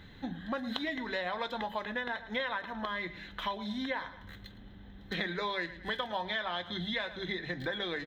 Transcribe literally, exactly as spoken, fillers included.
มันเหี้ยอยู่แล้วเราจะมองเขาในแง่ร้ายทำไมเขาเหี้ยเห็นเลยไม่ต้องมองแง่ร้ายคือเหี้ยคือเห็นเห็นได้เลย